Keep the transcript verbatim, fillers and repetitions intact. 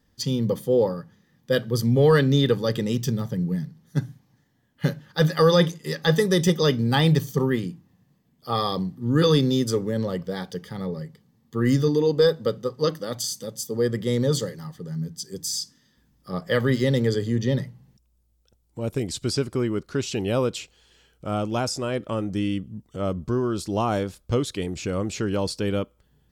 team before that was more in need of like an eight to nothing win. I th- or like, I think they take like nine to three, um, really needs a win like that to kind of like breathe a little bit. But the, look, that's, that's the way the game is right now for them. It's, it's uh, every inning is a huge inning. Well, I think specifically with Christian Yelich, uh, last night on the uh, Brewers Live post-game show, I'm sure y'all stayed up